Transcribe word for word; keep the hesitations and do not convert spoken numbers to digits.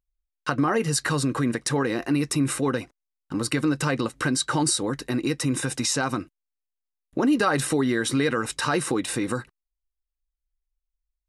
had married his cousin Queen Victoria in eighteen forty and was given the title of Prince Consort in eighteen fifty-seven. When he died four years later of typhoid fever,